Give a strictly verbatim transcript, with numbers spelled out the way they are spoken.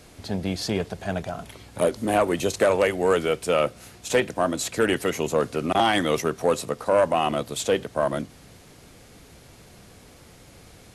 in D C at the Pentagon. Uh, Matt, we just got a late word that uh, State Department security officials are denying those reports of a car bomb at the State Department.